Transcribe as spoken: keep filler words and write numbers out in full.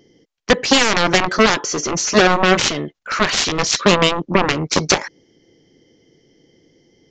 The piano then collapses in slow motion, crushing a screaming woman to death.